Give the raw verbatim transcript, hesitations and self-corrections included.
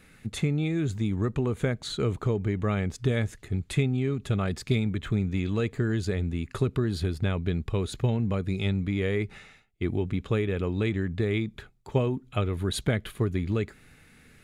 Continues. The ripple effects of Kobe Bryant's death continue. Tonight's game between the Lakers and the Clippers has now been postponed by the N B A. It will be played at a later date, quote, out of respect for the Lakers.